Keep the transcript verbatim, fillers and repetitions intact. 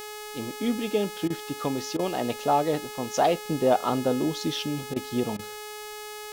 Im Übrigen prüft die Kommission eine Klage von Seiten der andalusischen Regierung.